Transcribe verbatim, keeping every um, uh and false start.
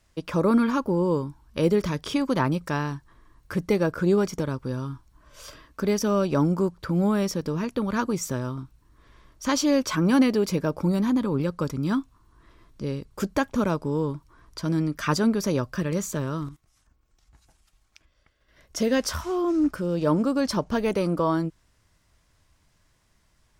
결혼을 하고 애들 다 키우고 나니까 그때가 그리워지더라고요. 그래서 영국 동호회에서도 활동을 하고 있어요. 사실 작년에도 제가 공연 하나를 올렸거든요. 네, 굿닥터라고 저는 가정교사 역할을 했어요. 제가 처음 그 연극을 접하게 된 건